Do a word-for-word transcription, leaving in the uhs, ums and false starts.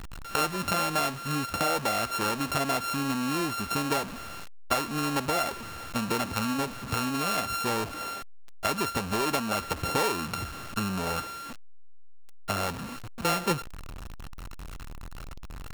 every time I've used callbacks or every time I've seen them used, it's ended up biting me in the butt and been a pain in, pain in the ass. So I just avoid them like the plague anymore. Um, that was